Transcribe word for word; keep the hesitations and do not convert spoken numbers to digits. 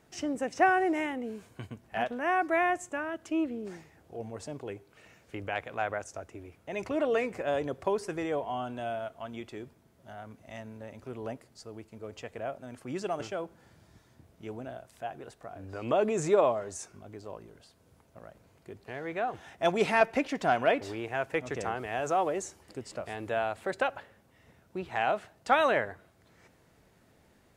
Of Sean and Andy at lab rats dot T V. Or more simply, feedback at lab rats dot T V. And include a link, uh, you know, post the video on, uh, on YouTube um, and uh, include a link so that we can go and check it out. And then if we use it on the show, you'll win a fabulous prize. The mug is yours. The mug is all yours. All right, good. There we go. And we have picture time, right? We have picture okay. time, as always. Good stuff. And uh, first up, we have Tyler.